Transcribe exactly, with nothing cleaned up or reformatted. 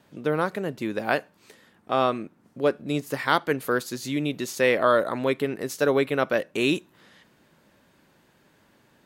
They're not going to do that. Um, what needs to happen first is you need to say, all right, I'm waking, instead of waking up at eight,